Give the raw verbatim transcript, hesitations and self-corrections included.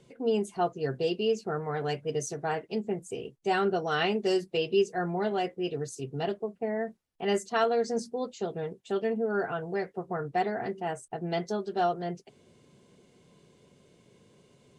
means healthier babies who are more likely to survive infancy. Down the line, those babies are more likely to receive medical care. And as toddlers and school children, children who are on W I C perform better on tests of mental development